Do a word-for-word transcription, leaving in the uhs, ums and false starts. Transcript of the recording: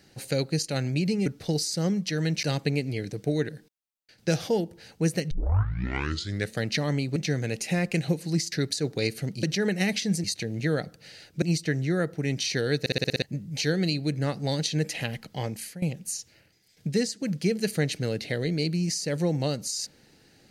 focused on meeting it would pull some German stopping it near the border. The hope was that using the French army would German attack and hopefully troops away from the German actions in Eastern Europe, but Eastern Europe would ensure that Germany would not launch an attack on France. This would give the French military maybe several months